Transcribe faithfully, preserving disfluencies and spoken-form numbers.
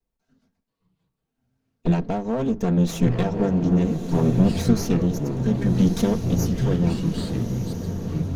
La parole est à Monsieur Erwann Binet, pour le groupe socialiste, républicain et citoyen.